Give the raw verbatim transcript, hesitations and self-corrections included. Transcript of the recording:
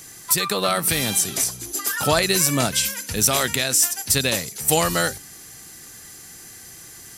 tickled our fancies quite as much as our guest today, former